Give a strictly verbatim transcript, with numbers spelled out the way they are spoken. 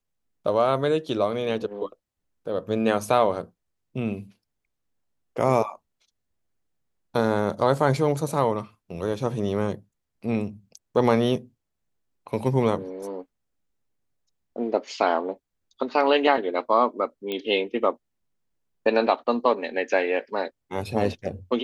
แต่ว่าไม่ได้กรีดร้องในแนวเจ็บปวดแต่แบบเป็นแนวเศร้าครับอืมก็อ่าเอาไว้ฟังช่วงเศร้าๆเนาะผมก็จะชอบเพลงนี้มากอืมประมาณนี้ของคุณภูมิคอืรับมอันดับสามเลยค่อนข้างเล่นยากอยู่นะเพราะแบบมีเพลงที่แบบเป็นอันดับต้นๆเนี่ยในใจเยอะมากอ่าใช่อืมใช่